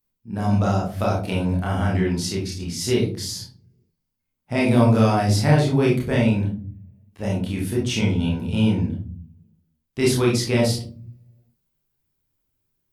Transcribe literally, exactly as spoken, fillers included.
Number fucking one hundred sixty-six. Hang on guys, how's your week been? Thank you for tuning in. This week's guest